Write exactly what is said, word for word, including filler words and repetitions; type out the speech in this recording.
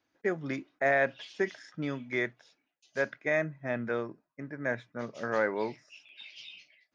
Effectively add six new gates that can handle international arrivals.